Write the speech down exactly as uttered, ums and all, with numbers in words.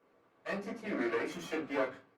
Entity Relationship Diagramm